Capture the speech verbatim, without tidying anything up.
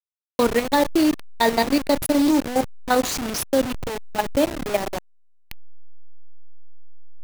Horregatik, aldarrikatzen dugu jauzi historiko baten beharra.